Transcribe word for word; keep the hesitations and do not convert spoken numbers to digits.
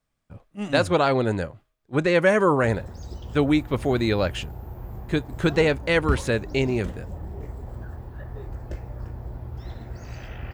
Mm-mm. That's what I want to know. Would they have ever ran it the week before the election? Could could they have ever said any of them?